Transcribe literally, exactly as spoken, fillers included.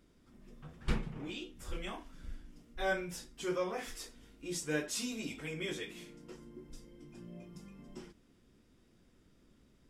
Oui, très bien. And to the left is the T V playing music.